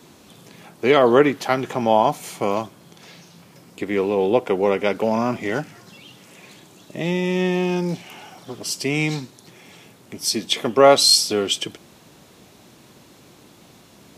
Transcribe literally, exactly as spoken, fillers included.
They are ready, time to come off. Uh, give you a little look at what I got going on here. And a little steam. You can see the chicken breasts. There's two